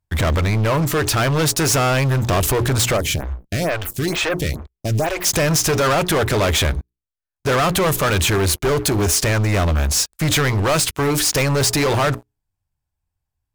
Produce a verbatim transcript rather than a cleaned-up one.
Company known for timeless design and thoughtful construction and free shipping, and that extends to their outdoor collection. Their outdoor furniture is built to withstand the elements, featuring rust-proof stainless steel hardware